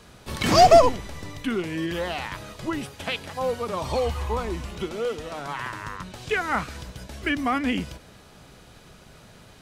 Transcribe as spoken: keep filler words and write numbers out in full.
Yeah, we've taken over the whole place. Yeah, me money.